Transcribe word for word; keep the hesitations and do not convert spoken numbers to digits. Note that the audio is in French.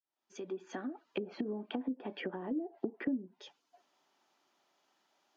Ses dessins est souvent caricatural ou comique.